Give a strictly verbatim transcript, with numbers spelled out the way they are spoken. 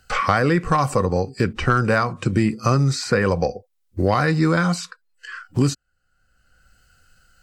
highly profitable, it turned out to be unsaleable. Why, you ask? Listen